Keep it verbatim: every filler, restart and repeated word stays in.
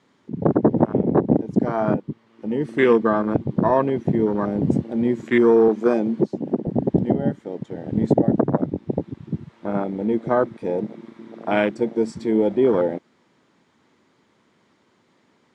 Uh, it's got a new fuel grommet, all new fuel lines, a new fuel vent, a new air filter, a new spark plug, um, a new carb kit. I took this to a dealer.